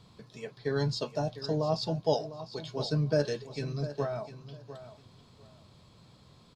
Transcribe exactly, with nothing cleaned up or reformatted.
with the appearance of that colossal bulk which was embedded in the ground.